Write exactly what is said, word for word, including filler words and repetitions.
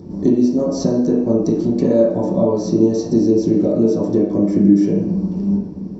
It is not centered on taking care of our senior citizens regardless of their contribution.